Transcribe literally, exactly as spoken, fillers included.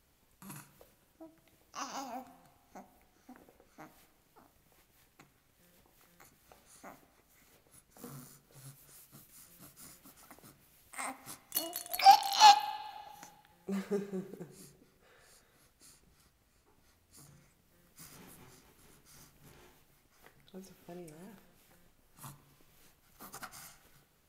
That's a funny laugh.